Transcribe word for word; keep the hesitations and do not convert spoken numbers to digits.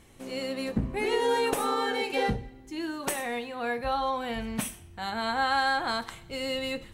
If you really want to get to where you're going, ah, if you